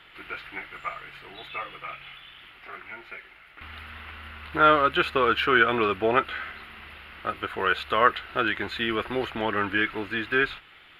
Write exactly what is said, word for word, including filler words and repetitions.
to disconnect the battery, so we'll start with that. Turn in a second. Now I just thought I'd show you under the bonnet before I start. As you can see, with most modern vehicles these days,